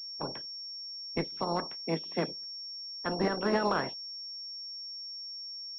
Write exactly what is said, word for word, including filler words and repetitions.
He sought a ship, and then realized